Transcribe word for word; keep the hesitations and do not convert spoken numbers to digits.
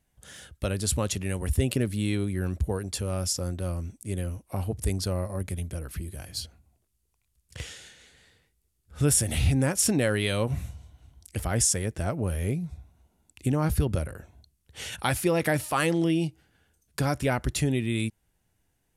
But I just want you to know we're thinking of you. You're important to us. And, um, you know, I hope things are, are getting better for you guys. Listen, in that scenario, if I say it that way, you know, I feel better. I feel like I finally got the opportunity